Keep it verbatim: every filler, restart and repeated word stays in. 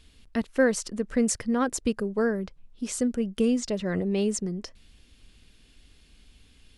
At first, the prince could not speak a word. He simply gazed at her in amazement.